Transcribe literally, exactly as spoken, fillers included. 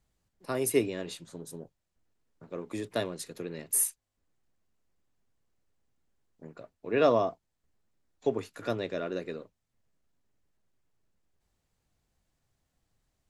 単位制限あるし、そもそも。なんかろくじゅう単位までしか取れないやつ。なんか、俺らは、ほぼ引っかかんないからあれだけど。